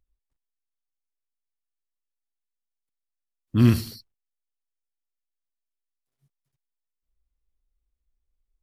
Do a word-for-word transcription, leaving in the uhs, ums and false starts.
Hm.